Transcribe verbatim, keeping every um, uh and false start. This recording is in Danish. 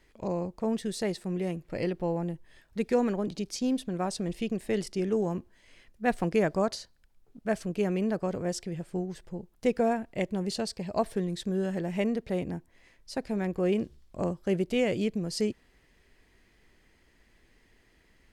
og kognitiv sagsformulering på alle borgerne. Og det gjorde man rundt i de teams, man var, så man fik en fælles dialog om, hvad fungerer godt, hvad fungerer mindre godt, og hvad skal vi have fokus på. Det gør, at når vi så skal have opfølgningsmøder eller handleplaner, så kan man gå ind og revidere i dem og se,